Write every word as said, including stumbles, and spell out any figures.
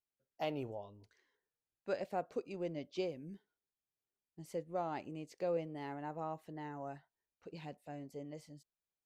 anyone. But if I put you in a gym and said, right, you need to go in there and have half an hour, put your headphones in, listen